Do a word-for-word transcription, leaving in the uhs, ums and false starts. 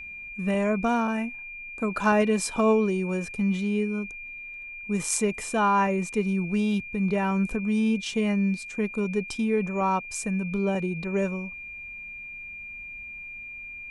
Thereby Cocytus wholly was congealed. With six eyes did he weep, and down three chins trickled the teardrops and the bloody drivel.